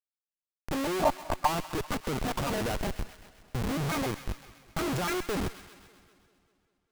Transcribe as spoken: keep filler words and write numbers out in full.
लोग आपके ऊपर धोखा हो जाता है। हम जानते हैं